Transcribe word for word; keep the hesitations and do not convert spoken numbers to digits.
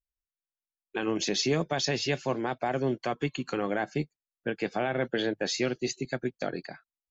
L'Anunciació passa així a formar part d'un tòpic iconogràfic pel que fa a la representació artística pictòrica.